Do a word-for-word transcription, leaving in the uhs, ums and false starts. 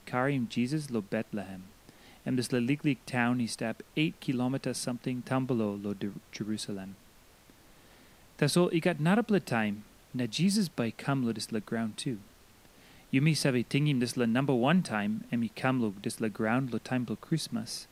Karim Jesus lo Bethlehem. Em des la liglig town is stap eight kilometer something tambolo lo de Jerusalem. Tasol ikat narapla time, na Jesus by come lo des la ground too. You mi sabe tingim des la number one time, em i come lo des la ground lo time lo Christmas.